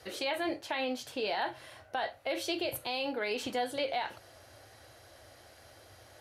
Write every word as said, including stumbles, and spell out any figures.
She hasn't changed here, but if she gets angry, she does let out